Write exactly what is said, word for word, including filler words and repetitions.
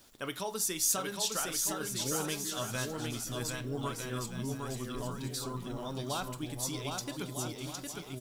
Now we call this a sudden stratospheric warming event. Warming event. Warmer air moving over the Arctic Circle. On the left, we can see a typical